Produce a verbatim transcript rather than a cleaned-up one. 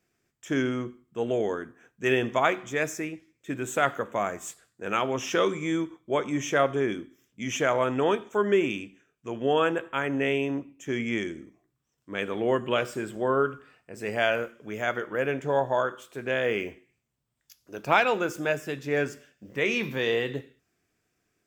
to the Lord. Then invite Jesse to the sacrifice, and I will show you what you shall do. You shall anoint for me the one I name to you." May the Lord bless his word as we have, we have it read into our hearts today. The title of this message is David